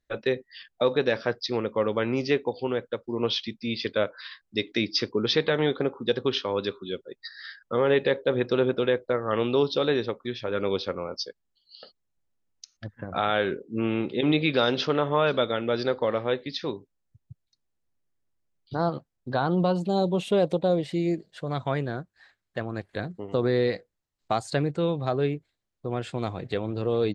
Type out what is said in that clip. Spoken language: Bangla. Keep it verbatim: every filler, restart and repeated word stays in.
যাতে কাউকে দেখাচ্ছি মনে করো, বা নিজে কখনো একটা পুরোনো স্মৃতি সেটা দেখতে ইচ্ছে করলো, সেটা আমি ওখানে খুঁজে যাতে খুব সহজে খুঁজে পাই। আমার এটা একটা ভেতরে ভেতরে একটা আনন্দও চলে যে সবকিছু সাজানো গোছানো আছে। আচ্ছা। আর উম এমনি কি গান শোনা হয় বা গান বাজনা করা হয় কিছু? না, গান বাজনা অবশ্য এতটা বেশি শোনা হয় না তেমন একটা। হুম তবে ফার্স্ট টাইমে তো ভালোই তোমার শোনা হয়, যেমন ধরো